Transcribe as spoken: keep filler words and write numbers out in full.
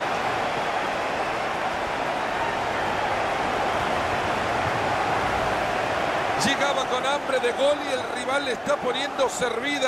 Llegaba con hambre de gol y el rival le está poniendo servida.